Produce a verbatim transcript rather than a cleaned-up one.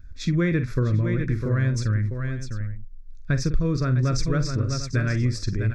She waited for a moment before answering. I suppose I'm less restless than I used to be.